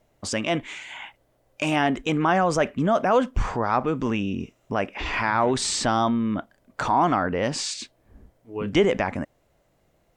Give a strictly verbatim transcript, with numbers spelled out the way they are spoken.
thing. And and in my I was like, you know, that was probably like how some con artists would did it back in the